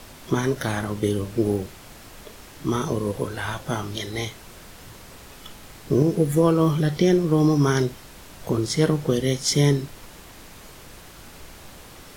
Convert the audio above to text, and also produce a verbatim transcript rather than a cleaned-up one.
man karo biro ngu ma oro la pa mienne ngu volo la ten romo man con cero quere sen